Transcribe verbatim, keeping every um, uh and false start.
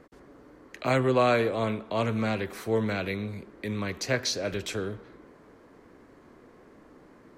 I rely on automatic formatting in my text editor.